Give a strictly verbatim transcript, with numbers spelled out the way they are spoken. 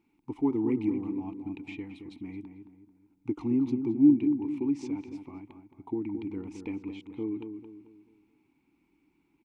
Before the regular allotment of shares was made, the claims of the wounded were fully satisfied according to their established code.